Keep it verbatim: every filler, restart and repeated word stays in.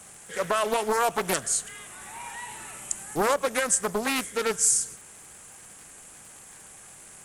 about what we're up against. We're up against the belief that it's